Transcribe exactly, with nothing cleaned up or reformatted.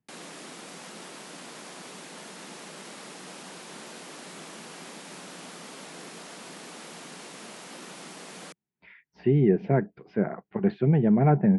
Sí, exacto. O sea, por eso me llama la atención.